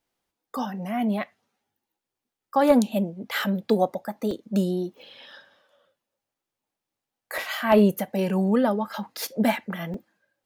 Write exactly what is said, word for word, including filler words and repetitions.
ก่อนหน้าเนี้ยก็ยังเห็นทำตัวปกติดีใครจะไปรู้แล้วว่าเขาคิดแบบนั้น